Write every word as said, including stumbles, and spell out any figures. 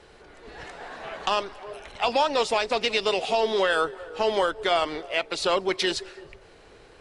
Um, along those lines, I'll give you a little homework, homework um, episode, which is